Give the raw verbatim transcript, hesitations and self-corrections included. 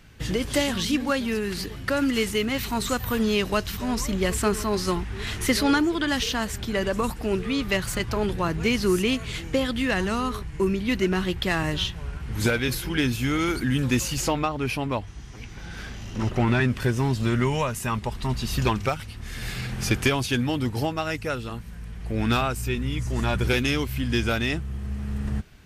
Des terres giboyeuses, comme les aimait François Ier, roi de France il y a cinq cents ans. C'est son amour de la chasse qui l'a d'abord conduit vers cet endroit désolé, perdu alors au milieu des marécages. Vous avez sous les yeux l'une des six cents mares de Chambord. Donc on a une présence de l'eau assez importante ici dans le parc. C'était anciennement de grands marécages, hein, qu'on a assainis, qu'on a drainés au fil des années.